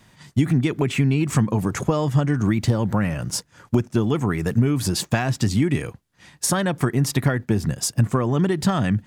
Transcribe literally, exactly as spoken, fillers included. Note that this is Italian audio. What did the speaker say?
You can get what you need from over twelve hundred retail brands, with delivery that moves as fast as you do. Sign up for Instacart Business, and for a limited time,